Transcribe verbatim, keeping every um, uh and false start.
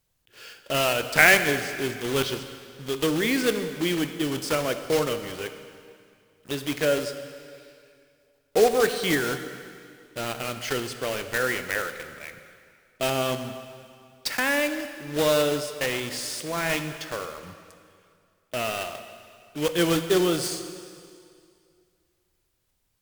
Uh, Tang is, is delicious. The, the reason we would it would sound like porno music is because over here, uh, and I'm sure this is probably a very American thing, um, Tang was a slang term. Uh, it was it was